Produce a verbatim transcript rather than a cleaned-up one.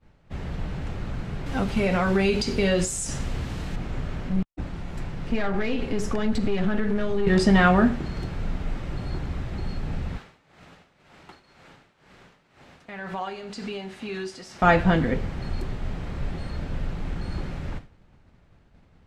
Okay, and our rate is, okay, our rate is going to be one hundred milliliters an hour. And our volume to be infused is five hundred.